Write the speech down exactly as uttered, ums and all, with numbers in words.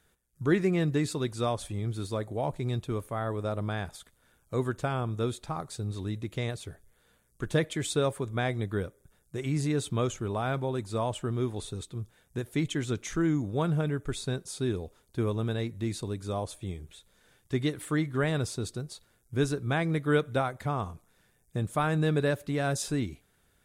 Breathing in diesel exhaust fumes is like walking into a fire without a mask. Over time, those toxins lead to cancer. Protect yourself with MagnaGrip, the easiest, most reliable exhaust removal system that features a true one hundred percent seal to eliminate diesel exhaust fumes. To get free grant assistance, visit magnagrip dot com and find them at F D I C.